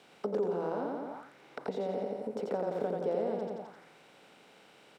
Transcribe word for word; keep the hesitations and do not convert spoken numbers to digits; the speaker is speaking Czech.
druhá, že čeká ve frontě,